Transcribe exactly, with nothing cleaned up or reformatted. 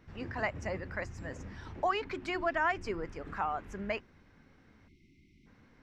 you collect over Christmas. Or you could do what I do with your cards and make